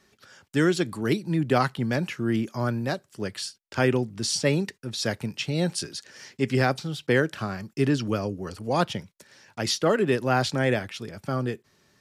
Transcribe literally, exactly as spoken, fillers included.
There is a great new documentary on Netflix titled The Saint of Second Chances. If you have some spare time, it is well worth watching. I started it last night, actually. I found it